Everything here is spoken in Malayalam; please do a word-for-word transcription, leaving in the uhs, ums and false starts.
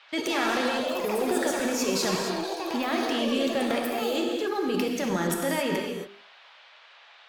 രണ്ടായിരത്തി ആറിലെ ലോകകപ്പിന് ശേഷം ഞാൻ ടി വിയിൽ കണ്ട ഏറ്റവും മികച്ച മത്സരമായത്.